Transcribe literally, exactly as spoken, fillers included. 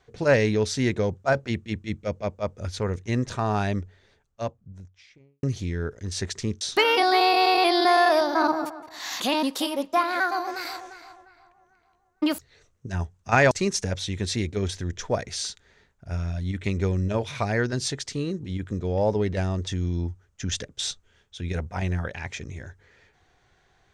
play, you'll see it go up, beep, beep, beep, up, up, up, uh, sort of in time up the chain here in sixteenths. Feeling love, can you keep it down? You now, I sixteen steps, so you can see it goes through twice. Uh, you can go no higher than sixteen, but you can go all the way down to two steps. So you get a binary action here.